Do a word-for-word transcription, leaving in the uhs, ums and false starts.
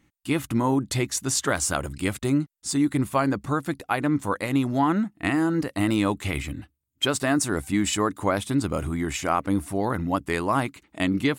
Gift Mode takes the stress out of gifting so you can find the perfect item for anyone and any occasion. Just answer a few short questions about who you're shopping for and what they like, and Gift